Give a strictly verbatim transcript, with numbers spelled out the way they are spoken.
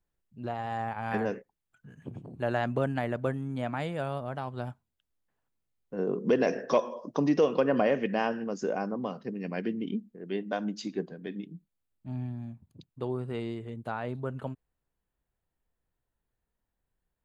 là Hay à, là là làm bên này là bên nhà máy ở ở đâu ta? ờ, bên này có, công ty tôi cũng có nhà máy ở Việt Nam nhưng mà dự án nó mở thêm một nhà máy bên Mỹ, ở bên Bang Michigan ở bên Mỹ. Ừm, tôi thì hiện tại bên công